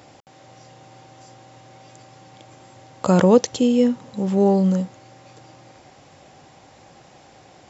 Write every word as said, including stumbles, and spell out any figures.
короткие волны